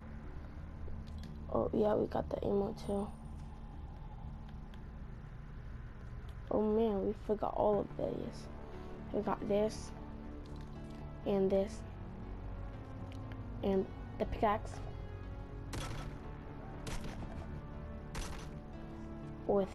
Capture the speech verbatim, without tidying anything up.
Oh, yeah, we got the emote too. Oh man, we forgot all of these. We got this, and this, and the pickaxe with